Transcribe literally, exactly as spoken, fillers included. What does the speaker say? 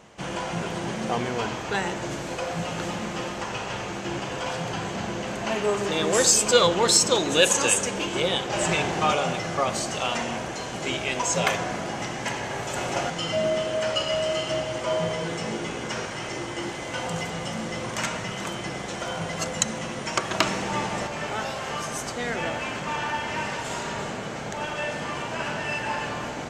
Tell me when. Go ahead. Yeah, we're still we're still lifting. Still yeah, it's getting caught on the crust on the inside. Wow, this is terrible.